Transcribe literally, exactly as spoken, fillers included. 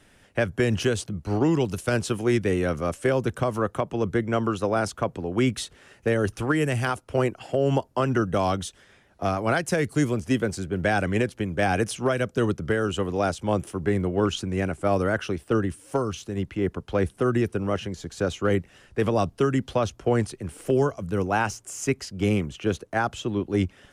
have been just brutal defensively. They have uh, failed to cover a couple of big numbers the last couple of weeks. They are three and a half point home underdogs. Uh, when I tell you Cleveland's defense has been bad, I mean, it's been bad. It's right up there with the Bears over the last month for being the worst in the N F L. They're actually thirty-first in E P A per play, thirtieth in rushing success rate. They've allowed thirty-plus points in four of their last six games. Just absolutely